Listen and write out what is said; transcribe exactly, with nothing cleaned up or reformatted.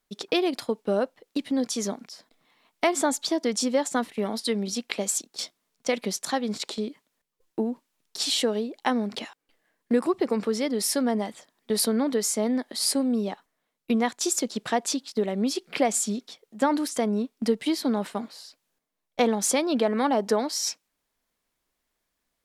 électropop hypnotisante. Elle s'inspire de diverses influences de musique classique, telles que Stravinsky ou Kishori Amonka. Le groupe est composé de Somanath, de son nom de scène Soumya, une artiste qui pratique de la musique classique d'Hindoustanie depuis son enfance. Elle enseigne également la danse